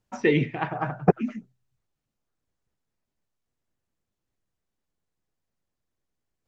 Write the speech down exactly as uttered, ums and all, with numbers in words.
Sei.